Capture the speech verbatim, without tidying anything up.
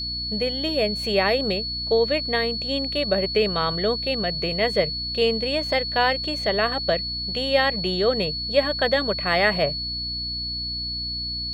Delhi NCI में Covid nineteen के बढ़ते मामलों के मद्देनजर केंद्रीय सरकार की सलाह पर डीआरडीओ ने यह कदम उठाया है।